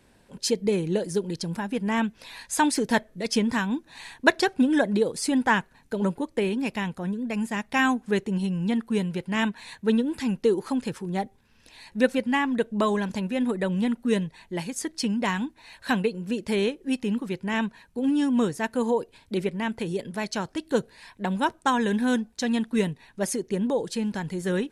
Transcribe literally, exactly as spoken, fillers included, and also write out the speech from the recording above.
triệt để lợi dụng để chống phá Việt Nam. Song sự thật đã chiến thắng. Bất chấp những luận điệu xuyên tạc, cộng đồng quốc tế ngày càng có những đánh giá cao về tình hình nhân quyền Việt Nam với những thành tựu không thể phủ nhận. Việc Việt Nam được bầu làm thành viên Hội đồng Nhân quyền là hết sức chính đáng, khẳng định vị thế, uy tín của Việt Nam cũng như mở ra cơ hội để Việt Nam thể hiện vai trò tích cực, đóng góp to lớn hơn cho nhân quyền và sự tiến bộ trên toàn thế giới.